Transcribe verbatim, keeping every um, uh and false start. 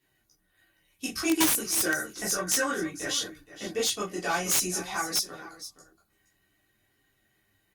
He previously served as auxiliary bishop and bishop of the Diocese of Harrisburg.